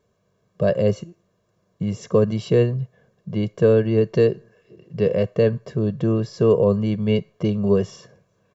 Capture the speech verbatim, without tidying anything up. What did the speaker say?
but as his condition deteriorated the attempt to do so only made thing worse